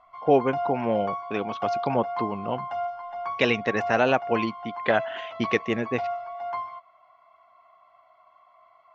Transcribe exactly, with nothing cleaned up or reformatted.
joven como, digamos, así como tú, ¿no? Que le interesara la política y que tienes de